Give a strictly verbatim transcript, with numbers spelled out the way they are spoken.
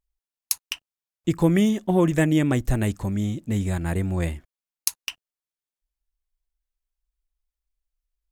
Ikũmi ũhũrithanie maita na ikũmi nĩ igana rĩmwe.